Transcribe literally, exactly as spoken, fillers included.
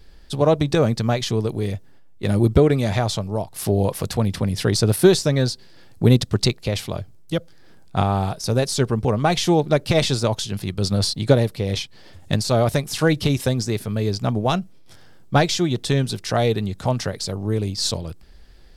So what I'd be doing to make sure that we're, you know, we're building our house on rock for, for twenty twenty-three. So the first thing is we need to protect cash flow. Yep. Uh, so that's super important. Make sure, like, cash is the oxygen for your business. You've got to have cash. And so I think three key things there for me is, number one, make sure your terms of trade and your contracts are really solid.